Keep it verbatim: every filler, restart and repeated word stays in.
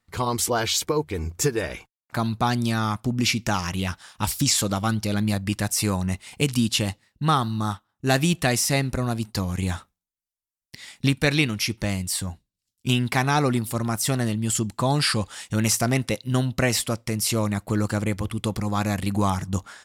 com slash spoken today. Campagna pubblicitaria, affisso davanti alla mia abitazione, e dice: mamma, la vita è sempre una vittoria. Lì per lì non ci penso. Incanalo l'informazione nel mio subconscio e onestamente non presto attenzione a quello che avrei potuto provare al riguardo,